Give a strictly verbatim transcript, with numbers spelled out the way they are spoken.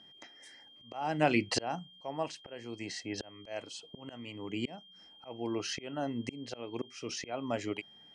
Va analitzar com els prejudicis envers una minoria evolucionen dins el grup social majoritari.